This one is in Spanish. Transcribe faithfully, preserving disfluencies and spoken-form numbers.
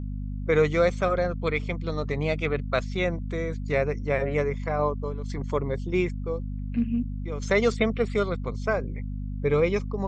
Pero yo a esa hora, por ejemplo, no tenía que ver pacientes, ya, ya había dejado todos los informes listos. Ujú. Y, o sea, yo siempre he sido responsable, pero ellos como